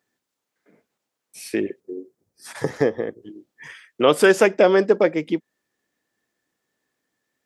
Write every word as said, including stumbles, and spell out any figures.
Sí. No sé exactamente para qué equipo